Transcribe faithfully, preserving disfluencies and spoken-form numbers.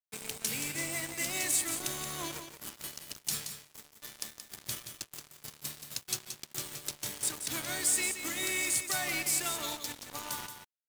Mercy breeze breaks open.